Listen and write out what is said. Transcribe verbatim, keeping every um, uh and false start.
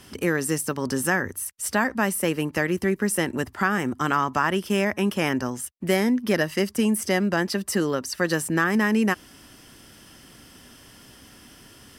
irresistible desserts. Start by saving thirty-three percent with Prime on all body care and candles. Then get a fifteen stem bunch of tulips for just nine ninety-nine.